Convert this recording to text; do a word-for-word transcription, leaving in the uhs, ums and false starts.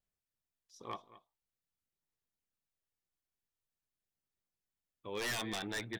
الصراحة. هو ايه يا عم عنها كبير